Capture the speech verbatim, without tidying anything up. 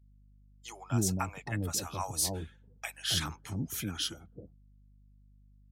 Jonas angelt etwas heraus. Eine Shampooflasche.